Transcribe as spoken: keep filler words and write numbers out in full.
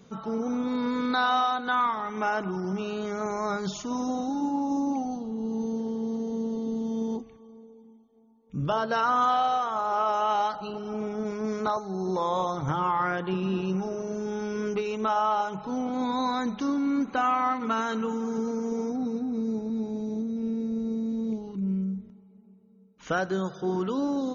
كنا نعمل من سوء بلى إن الله عليم بما كنتم تعملون فادخلوا